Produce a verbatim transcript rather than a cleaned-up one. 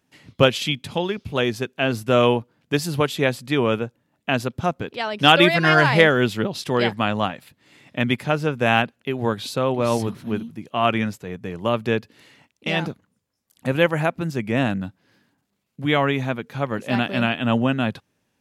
But she totally plays it as though this is what she has to deal with as a puppet. Yeah, like not even her life. Hair is real. Story yeah. of my life. And because of that, it works so well so with, with the audience. They they loved it. And yeah. if it ever happens again, we already have it covered. Exactly. And I, and I and I when I